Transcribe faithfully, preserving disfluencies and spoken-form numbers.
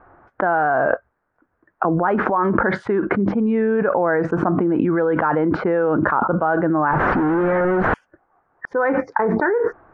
the a lifelong pursuit continued, or is this something that you really got into and caught the bug in the last few years? So I, I started